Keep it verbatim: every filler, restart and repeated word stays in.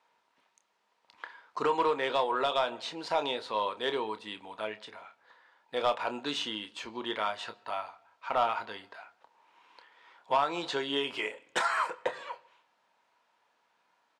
그러므로 내가 올라간 침상에서 내려오지 못할지라 내가 반드시 죽으리라 하셨다 하라 하더이다. 왕이 저희에게